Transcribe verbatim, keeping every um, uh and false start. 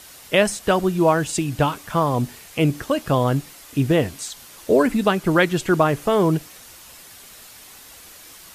S W R C dot com and click on Events. Or if you'd like to register by phone,